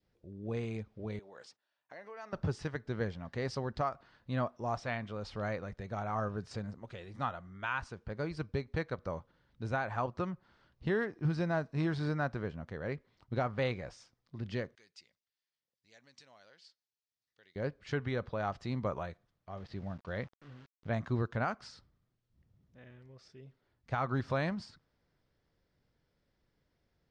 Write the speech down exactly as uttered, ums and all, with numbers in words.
way, way worse. I'm going to go down the Pacific Division, okay? So we're talking, you know, Los Angeles, right? Like they got Arvidsson. Okay, he's not a massive pickup. He's a big pickup, though. Does that help them? Here, who's in that? Here's who's in that division. Okay, ready? We got Vegas. Legit good team. The Edmonton Oilers. Pretty good. Should be a playoff team, but, like, obviously weren't great. Mm-hmm. Vancouver Canucks. And we'll see. Calgary Flames.